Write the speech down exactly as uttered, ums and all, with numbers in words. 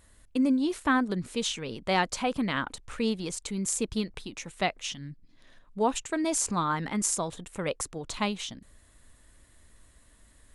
In the Newfoundland fishery, they are taken out previous to incipient putrefaction, washed from their slime and salted for exportation.